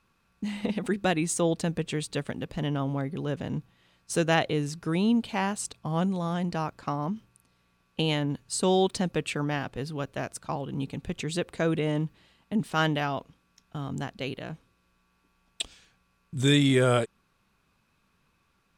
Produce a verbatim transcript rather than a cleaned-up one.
Everybody's soil temperature is different depending on where you're living. So that is green cast online dot com, and soil temperature map is what that's called. And you can put your zip code in and find out um, that data. The uh,